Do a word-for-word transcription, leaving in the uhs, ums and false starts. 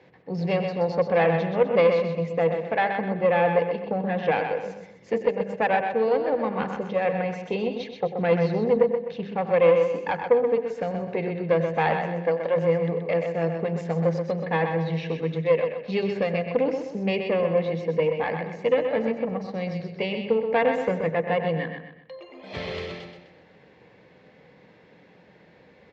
Os ventos vão soprar de nordeste, intensidade fraca, moderada e com rajadas. O sistema que estará atuando é uma massa de ar mais quente, pouco mais úmida, que favorece a convecção no período das tardes, então trazendo essa condição das pancadas de chuva de verão. Gilsânia Cruz, meteorologista da Epagre-Ciran, com as informações do tempo para Santa Catarina.